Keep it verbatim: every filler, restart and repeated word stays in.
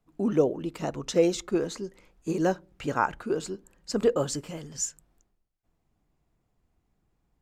ulovlig cabotagekørsel eller piratkørsel, som det også kaldes.